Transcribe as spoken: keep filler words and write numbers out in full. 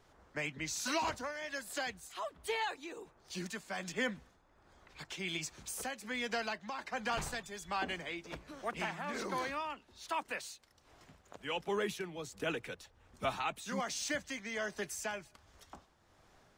Made me slaughter innocents! How dare you! You defend him? Achilles sent me in there like Markandal sent his man in Hades. What he the hell's knew. going on? Stop this! The operation was delicate. Perhaps you... You are shifting the earth itself.